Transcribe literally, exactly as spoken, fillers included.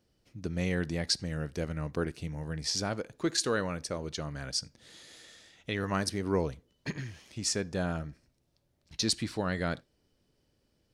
the mayor, the ex-mayor of Devon, Alberta, came over and he says, I have a quick story I want to tell with John Madison. And he reminds me of Rolly. He said, um, just before I got